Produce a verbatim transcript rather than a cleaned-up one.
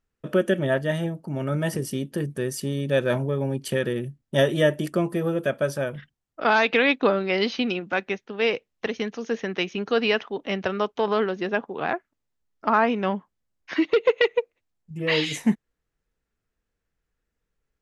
puede terminar ya en como unos mesecitos, entonces sí, la verdad es un juego muy chévere. ¿Y a, y a ti con qué juego te ha pasado? Ay, creo que con Genshin Impact estuve trescientos sesenta y cinco días ju- entrando todos los días a jugar. Ay, no. Dios.